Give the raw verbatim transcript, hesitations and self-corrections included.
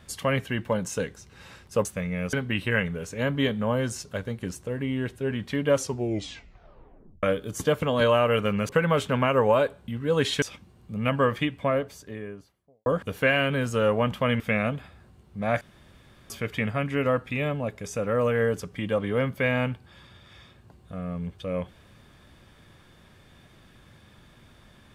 It's twenty-three point six. So the thing is, I shouldn't be hearing this. Ambient noise, I think, is thirty or thirty-two decibels. But it's definitely louder than this. Pretty much no matter what, you really should. The number of heat pipes is four. The fan is a one twenty fan. Max fifteen hundred R P M, like I said earlier. It's a P W M fan. Um, so...